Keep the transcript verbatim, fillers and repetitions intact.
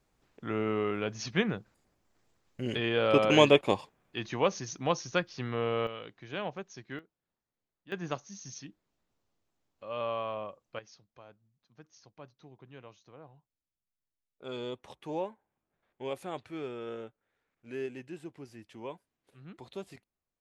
le, la discipline. Hmm. Et, Totalement euh, d'accord. et tu vois, c'est, moi, c'est ça qui me, que j'aime en fait, c'est que il y a des artistes ici, euh, bah, ils sont pas, en fait, ils sont pas du tout reconnus à leur juste valeur, hein. Euh, pour toi, on va faire un peu euh, les, les deux opposés, tu vois. Mhm. Pour toi, c'est